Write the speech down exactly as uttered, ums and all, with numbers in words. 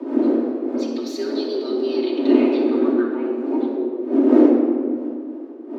Si to vsilnili vo viere, ktorá ti pomohla pre úspech.